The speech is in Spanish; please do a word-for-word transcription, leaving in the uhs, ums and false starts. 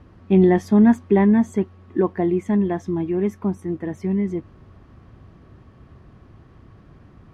En las zonas planas se localizan las mayores concentraciones de